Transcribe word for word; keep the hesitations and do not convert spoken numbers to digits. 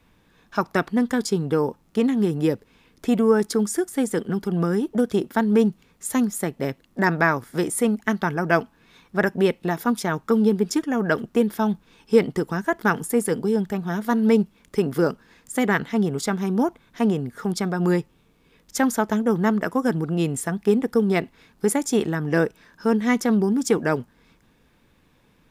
học tập nâng cao trình độ, kỹ năng nghề nghiệp, thi đua chung sức xây dựng nông thôn mới, đô thị văn minh, xanh sạch đẹp, đảm bảo vệ sinh an toàn lao động, và đặc biệt là phong trào công nhân viên chức lao động tiên phong, hiện thực hóa khát vọng xây dựng quê hương Thanh Hóa văn minh, thịnh vượng giai đoạn hai nghìn không trăm hai mươi mốt đến hai nghìn không trăm ba mươi. Trong sáu tháng đầu năm đã có gần một nghìn sáng kiến được công nhận với giá trị làm lợi hơn hai trăm bốn mươi triệu đồng.